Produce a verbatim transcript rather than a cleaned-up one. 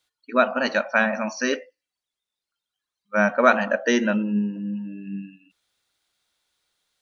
thì các bạn có thể chọn file xong save và các bạn hãy đặt tên là